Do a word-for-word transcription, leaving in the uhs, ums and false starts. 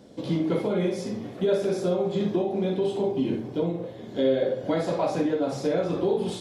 Química Forense e a seção de documentoscopia. Então, é, com essa parceria da CESA, todos os